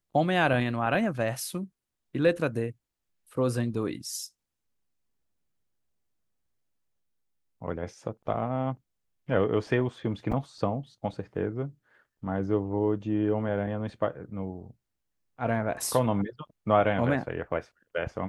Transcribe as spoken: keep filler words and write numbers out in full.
Homem-Aranha no Aranhaverso. E letra D, Frozen dois. Olha, essa tá. É, eu, eu sei os filmes que não são, com certeza, mas eu vou de Homem-Aranha no, Spi- no. Qual Aranhaverso. o nome mesmo? No Homem... Aranha-Verso, aí ia falar Spider-Verse.